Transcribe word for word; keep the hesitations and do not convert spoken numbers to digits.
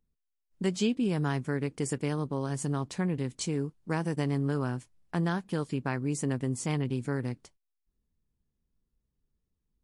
The G B M I verdict is available as an alternative to, rather than in lieu of, a not guilty by reason of insanity verdict.